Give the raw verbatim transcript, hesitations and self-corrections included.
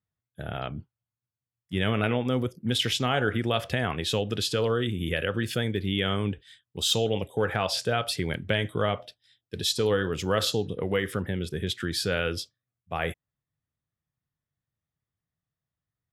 Um, you know, and I don't know with Mister Snyder, he left town. He sold the distillery. He had everything that he owned was sold on the courthouse steps. He went bankrupt. The distillery was wrestled away from him, as the history says, by